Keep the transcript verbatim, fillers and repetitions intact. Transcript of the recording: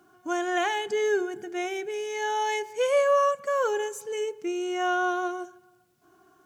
What'll I do with the baby, oh, if he won't go to sleepy, oh?